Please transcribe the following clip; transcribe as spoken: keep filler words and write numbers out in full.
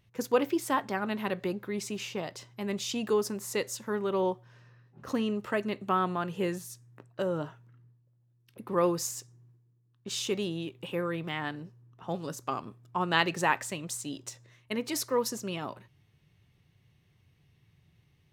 Because what if he sat down and had a big greasy shit, and then she goes and sits her little clean pregnant bum on his ugh, gross, shitty, hairy man, homeless bum on that exact same seat. And it just grosses me out.